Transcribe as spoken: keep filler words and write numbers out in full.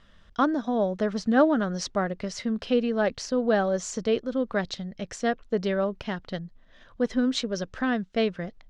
On the whole, there was no one on the Spartacus whom Katy liked so well as sedate little Gretchen, except the dear old captain, with whom she was a prime favorite.